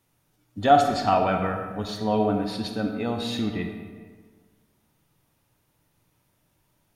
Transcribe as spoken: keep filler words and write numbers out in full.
Justice, however, was slow and the system ill-suited.